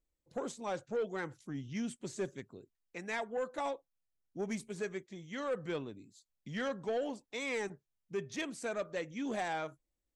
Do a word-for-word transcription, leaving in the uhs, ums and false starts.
personalized program for you specifically. And that workout will be specific to your abilities, your goals, and the gym setup that you have